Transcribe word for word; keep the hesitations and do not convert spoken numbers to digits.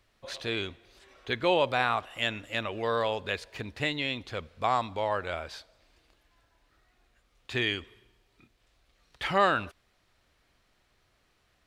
to, to go about in, in a world that's continuing to bombard us, to turn